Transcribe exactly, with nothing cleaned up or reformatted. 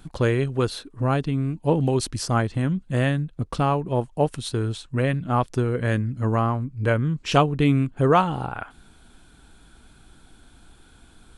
Clay was riding almost beside him, and a cloud of officers ran after and around them, shouting, "Hurrah!"